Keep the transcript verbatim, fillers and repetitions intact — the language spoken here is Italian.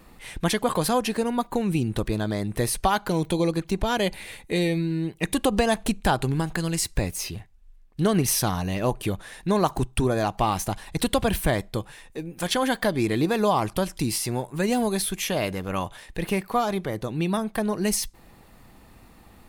Ma c'è qualcosa oggi che non mi ha convinto pienamente. Spaccano tutto quello che ti pare, ehm, è tutto ben acchittato, mi mancano le spezie. Non il sale, occhio, non la cottura della pasta, è tutto perfetto. Eh, facciamoci a capire, livello alto, altissimo, vediamo che succede però, perché qua, ripeto, mi mancano le spezie.